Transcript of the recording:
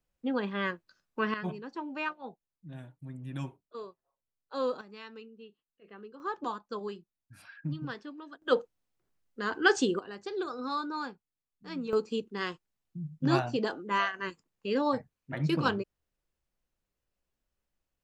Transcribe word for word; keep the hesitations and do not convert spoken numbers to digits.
như ngoài hàng. Ngoài hàng thì Đục. nó trong veo. À, mình thì đục. Ừ. Ừ, ở nhà mình thì kể cả mình có hớt bọt rồi nhưng mà trông nó vẫn đục. Đó, nó chỉ gọi là chất lượng hơn thôi. Rất là nhiều thịt này, nước Và thì đậm đà này, thế thôi. bánh Chứ phở còn